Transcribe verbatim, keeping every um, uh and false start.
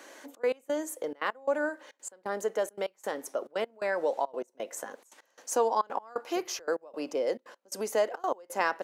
phrases in that order, sometimes it doesn't make sense, but when, where will always make sense. So on our picture, what we did was we said, oh, it's happening